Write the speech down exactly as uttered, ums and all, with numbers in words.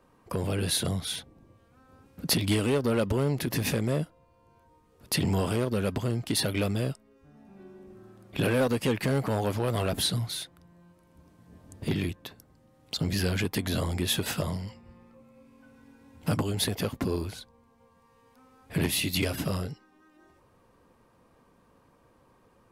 qu'on voit le sens. Faut-il guérir de la brume tout éphémère? Faut-il mourir de la brume qui s'agglomère? Il a l'air de quelqu'un qu'on revoit dans l'absence. Il lutte. Son visage est exsangue et se fend. La brume s'interpose. Elle est si diaphane.